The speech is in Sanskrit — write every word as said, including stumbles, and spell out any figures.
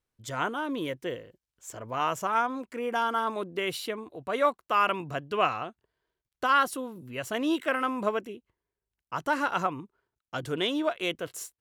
जानामि यत् सर्वासां क्रीडानाम् उद्देश्यम् उपयोक्तारं बद्ध्वा तासु व्यसनीकरणं भवति, अतः अहम् अधुनैव एतत्